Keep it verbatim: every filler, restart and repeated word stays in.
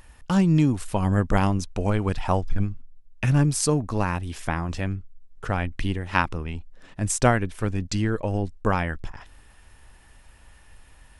I knew Farmer Brown's boy would help him, and I'm so glad he found him," cried Peter happily, and started for the dear Old Briar-patch.